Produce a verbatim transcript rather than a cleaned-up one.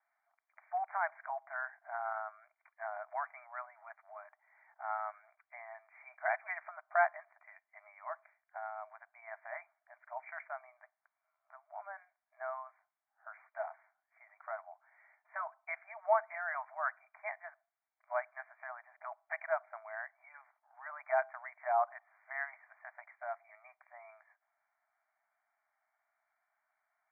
full-time sculptor, um, uh, working really with wood, um, and she graduated from the Pratt Institute in New York uh, with a B F A in sculpture. So, I mean, the, the woman knows her stuff. She's incredible. So, if you want Ariel's work, you can't just, like, necessarily just go pick it up somewhere. You've really got to reach out. It's very specific stuff, unique things.